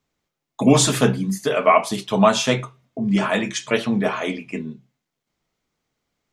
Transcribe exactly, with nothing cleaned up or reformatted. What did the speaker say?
Große Verdienste erwarb sich Tomaschek um die Heiligsprechung der hl.